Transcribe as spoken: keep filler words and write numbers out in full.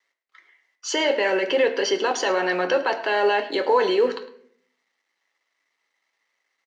Seepeale kirjutasid lapsevanemad õpetajale ja kooli juht